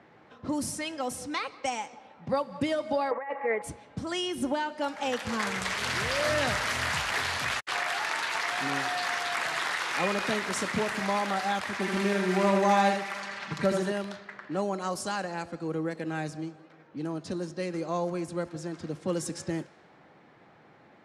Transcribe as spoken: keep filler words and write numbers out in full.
whose single Smack That broke Billboard records. Please welcome Akon. Yeah. Yeah. I want to thank the support from all my African community worldwide. Because of them, no one outside of Africa would have recognized me. You know, until this day, they always represent to the fullest extent